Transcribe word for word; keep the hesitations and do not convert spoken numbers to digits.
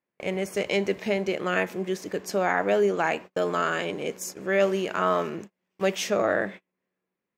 and it's an independent line from Juicy Couture. I really like the line. It's really um mature.